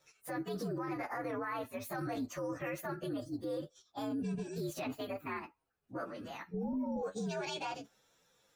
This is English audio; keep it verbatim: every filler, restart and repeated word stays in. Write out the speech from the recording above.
So I'm thinking one of the other wives or somebody told her something that he did, and he's trying to say that's not what went down. Ooh, ignorant.